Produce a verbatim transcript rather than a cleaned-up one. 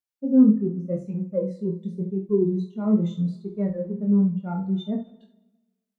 Exam preprocessing phase looked as if it pulls traditions together with a non-childish effort.